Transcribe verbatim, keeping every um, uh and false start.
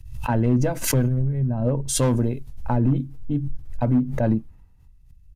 Aleya fue revelado sobre Ali ibn Abi Talib.